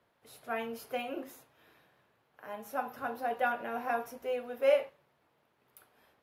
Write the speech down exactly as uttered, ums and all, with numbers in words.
strange things, and sometimes I don't know how to deal with it.